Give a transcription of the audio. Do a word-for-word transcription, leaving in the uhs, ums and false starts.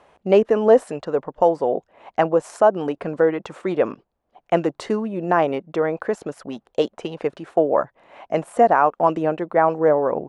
Nathan listened to the proposal and was suddenly converted to freedom, and the two united during Christmas week eighteen fifty-four and set out on the Underground Railroad.